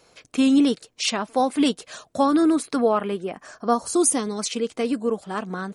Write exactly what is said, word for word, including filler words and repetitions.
tenglik, shaffoflik, qonun ustuvorligi va xususan ozchilikdagi guruhlar man